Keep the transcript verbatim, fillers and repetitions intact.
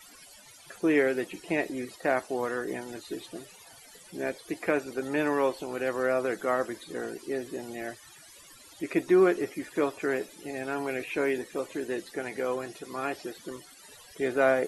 clear that you can't use tap water in the system. And that's because of the minerals and whatever other garbage there is in there. You could do it if you filter it, and I'm going to show you the filter that's going to go into my system, because I